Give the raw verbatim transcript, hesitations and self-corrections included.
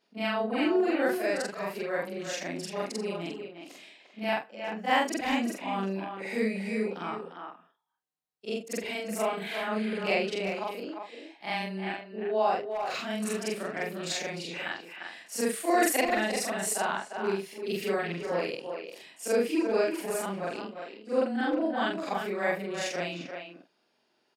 Now, when we refer to coffee revenue streams, what do we mean? Now, that depends on who you are. It depends on how you engage in coffee and what kinds of different revenue streams you have. So for a second, I just want to start with if you're an employee. So if you work for somebody, your number one coffee revenue stream